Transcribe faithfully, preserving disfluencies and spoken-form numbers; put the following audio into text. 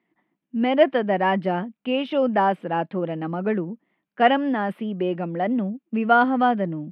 ಮೆರತದ ರಾಜ ಕೇಶೋ ದಾಸ್ ರಾಥೋರನ ಮಗಳು ಕರಮ್ನಾಸಿ ಬೇಗಂಳನ್ನು ವಿವಾಹವಾದನು.